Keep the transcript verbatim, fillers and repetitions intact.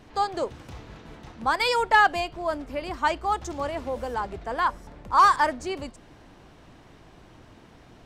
ಮತ್ತೊಂದು ಮನೆಯೂಟ ಬೇಕು ಅಂತ ಹೇಳಿ ಹೈಕೋರ್ಟ್ ಮೊರೆ ಹೋಗಲಾಗಿತ್ತಲ್ಲ, ಆ ಅರ್ಜಿ